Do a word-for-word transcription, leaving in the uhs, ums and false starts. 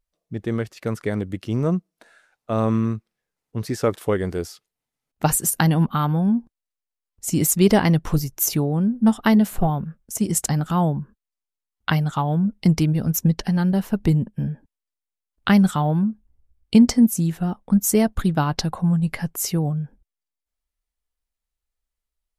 mit dem möchte ich ganz gerne beginnen. Ähm, und sie sagt Folgendes. Was ist eine Umarmung? Sie ist weder eine Position noch eine Form. Sie ist ein Raum. Ein Raum, in dem wir uns miteinander verbinden. Ein Raum intensiver und sehr privater Kommunikation.